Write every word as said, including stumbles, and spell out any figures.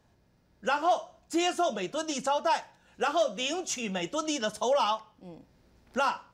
然后接受美敦力招待，然后领取美敦力的酬劳。嗯，那